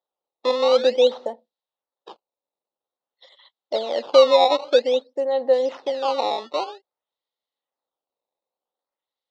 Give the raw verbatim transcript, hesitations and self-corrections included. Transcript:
Bunları değilse. Ee, seviye serisine dönüştürme vardı.